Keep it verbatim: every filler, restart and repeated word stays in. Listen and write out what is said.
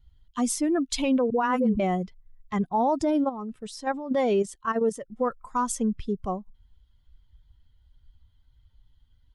I soon obtained a wagon bed, and all day long for several days I was at work crossing people.